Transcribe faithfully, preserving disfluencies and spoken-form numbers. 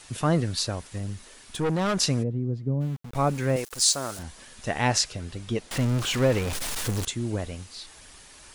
and find himself then to announcing that he was going to Padre Passanha to ask him to get things ready for the two weddings.